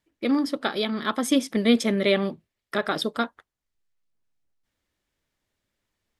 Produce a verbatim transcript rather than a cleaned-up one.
Emang suka yang apa sih sebenarnya genre yang kakak suka?